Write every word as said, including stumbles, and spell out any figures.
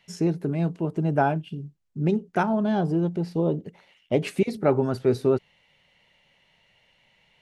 ser também oportunidade mental, né? Às vezes a pessoa. É difícil para algumas pessoas